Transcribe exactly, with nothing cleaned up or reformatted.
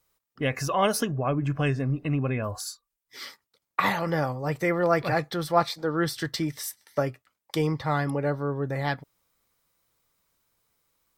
Yeah, because honestly, why would you play as any, anybody else? I don't know. Like, they were like, I was watching the Rooster Teeth's, like, Game Time, whatever, where they had